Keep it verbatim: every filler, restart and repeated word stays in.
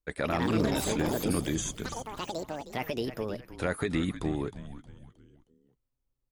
Det kan aldrig bli sluten och dyster. Tragedi på er. Tragedi på er.